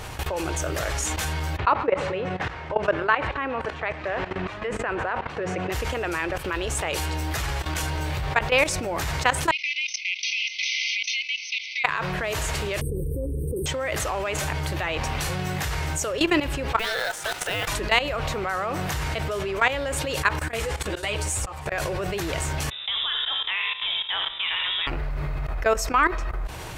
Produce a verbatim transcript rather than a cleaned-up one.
performance alerts. Obviously, over the lifetime of a tractor, this sums up to a significant amount of money saved. But there's more. Just like upgrades to your tractor to ensure it's always up to date. So even if you buy it today or tomorrow, it will be wirelessly upgraded to the latest software over the years. Go smart,